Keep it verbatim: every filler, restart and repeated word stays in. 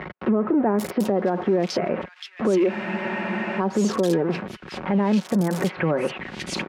Welcome back to Bedrock U S A, where you're Kathleen Williams, and I'm Samantha Story.